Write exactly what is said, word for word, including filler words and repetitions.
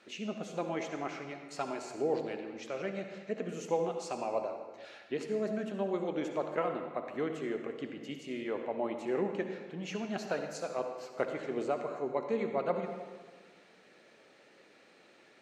Причина посудомоечной машине, самая сложная для уничтожения, это, безусловно, сама вода. Если вы возьмете новую воду из-под крана, попьете ее, прокипятите ее, помоете руки, то ничего не останется от каких-либо запахов и бактерий, вода будет